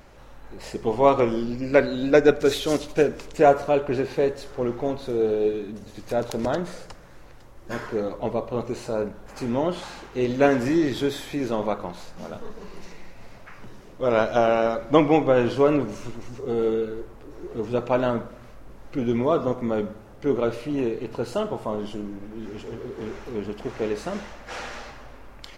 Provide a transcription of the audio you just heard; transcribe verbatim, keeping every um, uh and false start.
C'est pour voir l'adaptation théâtrale que j'ai faite pour le compte du théâtre Mainz. Donc euh, on va présenter ça dimanche et lundi je suis en vacances. Voilà. Voilà. Euh, donc bon, bah, Joanne vous, euh, vous a parlé un peu de moi. Donc ma biographie est, est très simple. Enfin, je, je, je, je trouve qu'elle est simple.